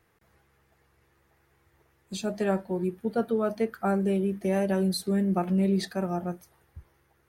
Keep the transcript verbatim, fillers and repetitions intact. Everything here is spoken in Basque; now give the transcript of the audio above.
Esaterako, diputatu batek alde egitea eragin zuen barne liskar garratza.